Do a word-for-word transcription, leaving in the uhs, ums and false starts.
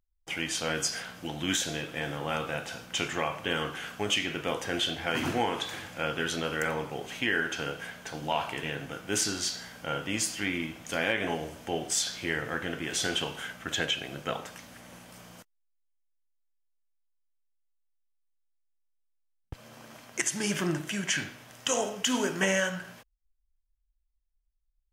Three sides will loosen it and allow that to, to drop down. Once you get the belt tensioned how you want, uh, there's another Allen bolt here to, to lock it in. But this is, uh, these three diagonal bolts here are going to be essential for tensioning the belt. It's me from the future. Don't do it, man.